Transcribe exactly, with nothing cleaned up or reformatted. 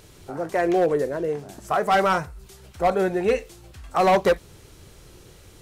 ผมก็แกล้งโง่ไปอย่างนั้นเองสายไฟมาก่อนอื่นอย่างนี้เอาเราเก็บ